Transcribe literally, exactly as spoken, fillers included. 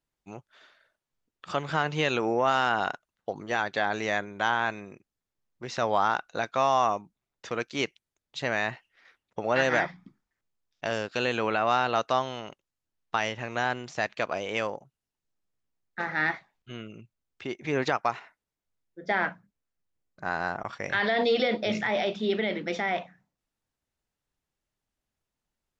ค่อนข้างที่จะรู้ว่าผมอยากจะเรียนด้านวิศวะแล้วก็ธุรกิจใช่ไหมผมก็อ่าฮะเลยแบบเออก็เลยรู้แล้วว่าเราต้องไปทางด้านแซดกับไอเอลอ่าฮะอืมพี่พี่รู้จักปะรู้จักอ่าโอเคอ่าแล้วนี้เรียน เอส ไอ ไอ ที ไปไหนหรือไม่ใช่